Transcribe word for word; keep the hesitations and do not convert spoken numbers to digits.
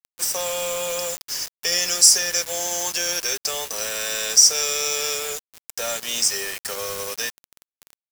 fort, et nous célébrons Dieu de tendresse, ta miséricorde